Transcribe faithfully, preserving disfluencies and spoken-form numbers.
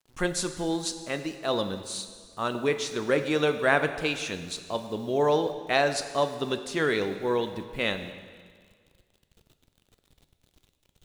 principles and the elements on which the regular gravitations of the moral as of the material world depend.